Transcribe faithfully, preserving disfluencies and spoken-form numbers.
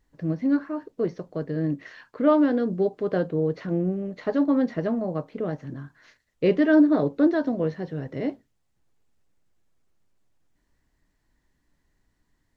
같은 거 생각하고 있었거든. 그러면은 무엇보다도 장, 자전거면 자전거가 필요하잖아. 애들은 한 어떤 자전거를 사줘야 돼?